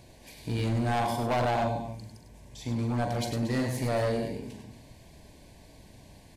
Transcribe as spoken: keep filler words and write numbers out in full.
y en una jugada sin ninguna trascendencia y